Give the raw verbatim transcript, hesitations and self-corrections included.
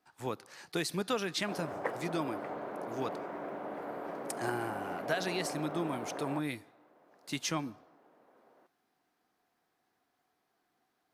Вот. То есть мы тоже чем-то ведомы. Вот. А, даже если мы думаем, что мы течем